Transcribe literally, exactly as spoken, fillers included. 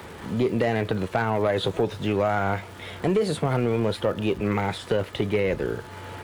getting down into the final days of fourth of July, and this is when I'm going to start getting my stuff together.